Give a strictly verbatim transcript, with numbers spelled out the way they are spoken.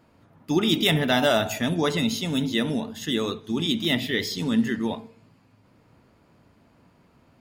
独立电视台的全国性新闻节目是由独立电视新闻制作。